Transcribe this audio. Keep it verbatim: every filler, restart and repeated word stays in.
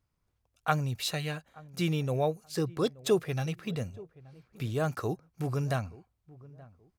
आंनि फिसाइया दिनै न'आव जोबोद जौ फेनानै फैदों। बियो आंखौ बुगोनदां।